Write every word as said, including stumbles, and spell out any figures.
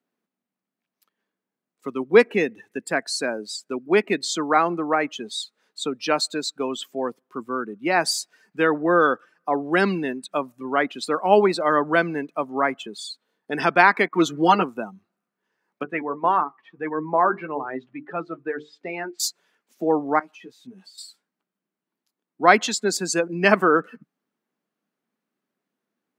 For the wicked, the text says, the wicked surround the righteous, so justice goes forth perverted. Yes, there were a remnant of the righteous. There always are a remnant of righteous. And Habakkuk was one of them. But they were mocked. They were marginalized because of their stance for righteousness. Righteousness has never